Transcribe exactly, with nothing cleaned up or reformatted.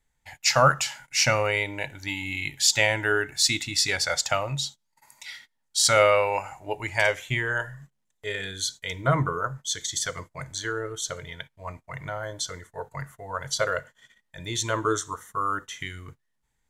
chart showing the standard C T C S S tones. So what we have here is a number, sixty-seven point zero, seventy-one point nine, seventy-four point four, and et cetera. And these numbers refer to